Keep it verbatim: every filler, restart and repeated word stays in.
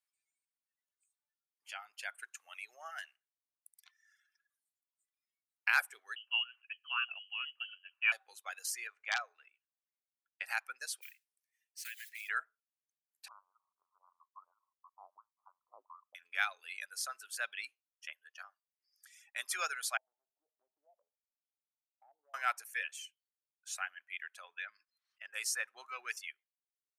John chapter twenty-one. Afterward, disciples by the Sea of Galilee. It happened this way. Simon Peter in Galilee, and the sons of Zebedee, James and John, and two other disciples going out to fish. Simon Peter told them, and they said, "We'll go with you."